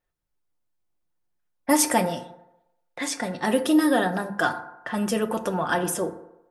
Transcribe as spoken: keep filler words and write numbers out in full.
確かに、確かに歩きながらなんか感じることもありそう。